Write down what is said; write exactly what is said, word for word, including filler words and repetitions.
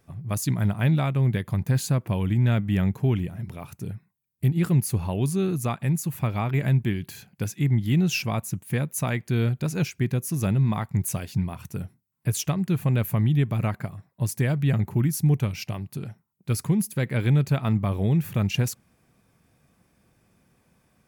was ihm eine Einladung der Contessa Paolina Biancoli einbrachte. In ihrem Zuhause sah Enzo Ferrari ein Bild, das eben jenes schwarze Pferd zeigte, das er später zu seinem Markenzeichen machte. Es stammte von der Familie Baracca, aus der Biancolis Mutter stammte. Das Kunstwerk erinnerte an Baron Francesco